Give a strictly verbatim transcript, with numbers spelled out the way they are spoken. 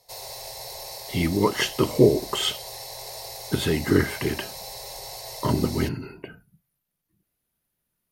He watched the hawks as they drifted on the wind.